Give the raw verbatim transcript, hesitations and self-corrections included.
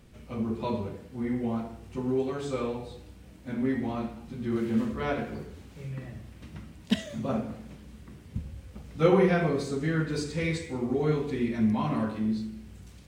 a republic. We want to rule ourselves, and we want to do it democratically. Amen. But though we have a severe distaste for royalty and monarchies,